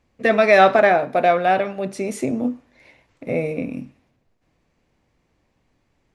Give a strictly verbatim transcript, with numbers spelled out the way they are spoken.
Tema que da para, para hablar muchísimo. Eh,